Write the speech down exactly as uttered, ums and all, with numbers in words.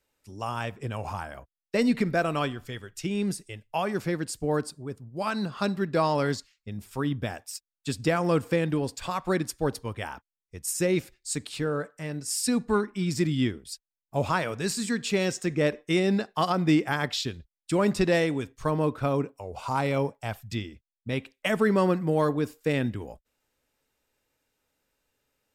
live in Ohio. Then you can bet on all your favorite teams in all your favorite sports with one hundred dollars in free bets. Just download FanDuel's top-rated sportsbook app. It's safe, secure, and super easy to use. Ohio, this is your chance to get in on the action. Join today with promo code Ohio F D. Make every moment more with FanDuel.